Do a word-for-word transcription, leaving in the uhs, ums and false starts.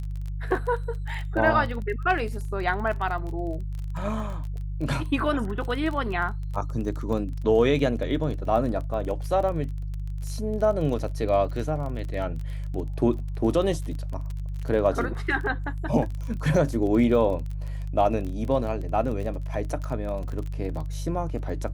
그래 와. 가지고 맨발로 있었어, 양말 바람으로. 그러니까 이거는 무조건 일 번이야. 아 근데 그건 너 얘기하니까 일 번이다. 나는 약간 옆 사람을 친다는 거 자체가 그 사람에 대한 뭐 도, 도전일 수도 있잖아. 그래가지고 어, 그래가지고 오히려 나는 이 번을 할래. 나는 왜냐면 발작하면 그렇게 막 심하게 발작